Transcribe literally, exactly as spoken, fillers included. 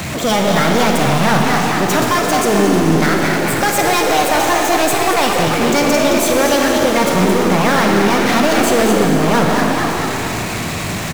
계약을 많이 하잖아요. 첫 번째 질문입니다. 스포츠 브랜드에서 선수를 선택할 때 금전적인 지원의 형태가 전부인가요? 아니면 다른 지원이 있나요?